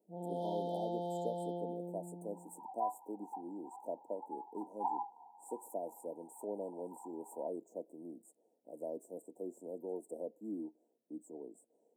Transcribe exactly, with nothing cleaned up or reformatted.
Oh. I have a structure coming across the country for the past thirty-three years. Call Parker at eight hundred, six five seven, four nine one zero for all your trucking needs. At Valley Transportation, our goal is to help you reach yours.